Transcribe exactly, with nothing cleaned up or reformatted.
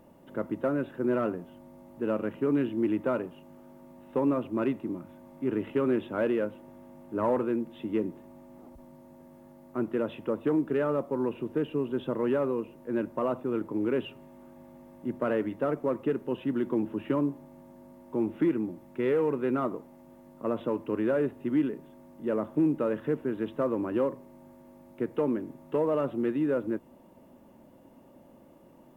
capitanes generales de las regiones militares, zonas marítimas y regiones aéreas la orden siguiente. Ante la situación creada por los sucesos desarrollados en el Palacio del Congreso y para evitar cualquier posible confusión, confirmo que he ordenado a las autoridades civiles y a la Junta de Jefes de Estado Mayor que tomen todas las medidas necesarias